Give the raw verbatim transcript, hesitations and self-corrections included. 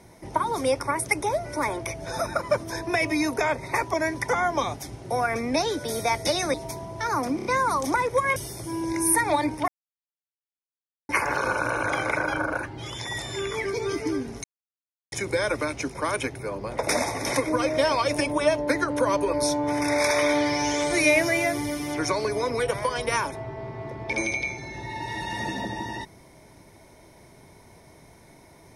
Follow me across the gangplank. Maybe you've got happening karma. Or maybe that alien... Oh no, my worm... Someone broke... Too bad about your project, Velma. But right now, I think we have bigger problems. The alien? There's only one way to find out.